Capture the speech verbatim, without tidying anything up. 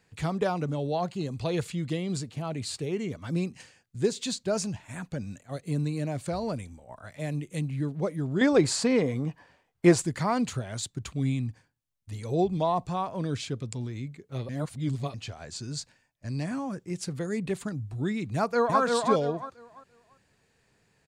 come down to Milwaukee and play a few games at County Stadium. I mean, this just doesn't happen in the N F L anymore. And and you're what you're really seeing is the contrast between the old Ma-Pa ownership of the league, of their franchises, and now it's a very different breed. Now, there are now, there still... Are, there are, there are,